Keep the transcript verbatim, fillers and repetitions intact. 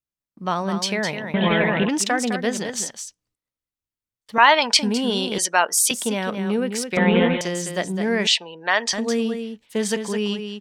volunteering, volunteering or even, even starting, starting a business. A business. Thriving to, to me, me is about seeking, seeking out new experiences, experiences that nourish me mentally, physically,